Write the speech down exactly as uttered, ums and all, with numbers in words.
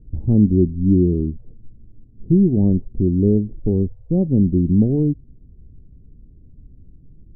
hundred years. He wants to live for seventy more years.